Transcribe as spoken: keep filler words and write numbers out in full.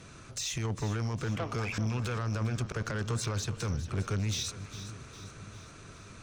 Și o problemă pentru că nu dă randamentul pe care toți îl așteptăm. Cred că nici